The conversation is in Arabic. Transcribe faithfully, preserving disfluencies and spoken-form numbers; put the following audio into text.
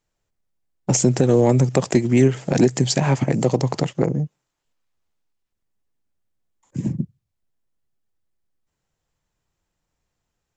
اصل انت لو عندك ضغط كبير فقللت مساحة فهيتضغط اكتر، فاهم؟